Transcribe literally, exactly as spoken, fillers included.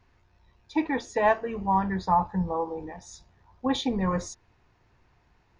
Tigger sadly wanders off in loneliness, wishing there was